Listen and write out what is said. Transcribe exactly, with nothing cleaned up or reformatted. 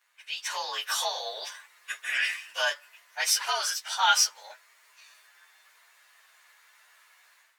be totally cold, but I suppose it's possible.